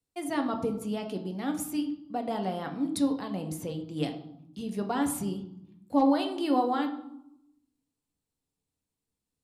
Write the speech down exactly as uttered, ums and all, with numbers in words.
eza mapenzi yake binafsi badala ya mtu anayemsaidia. Hivyo basi, kwa wengi wa watu